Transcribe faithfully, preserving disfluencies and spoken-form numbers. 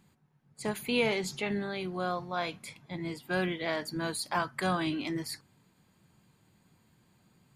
Sophia is generally well liked and is voted as most outgoing in the school.